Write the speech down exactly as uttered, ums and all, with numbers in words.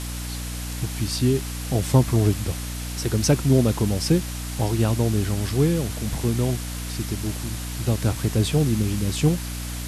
vous puissiez enfin plonger dedans. C'est comme ça que nous on a commencé, en regardant des gens jouer, en comprenant que c'était beaucoup d'interprétation, d'imagination,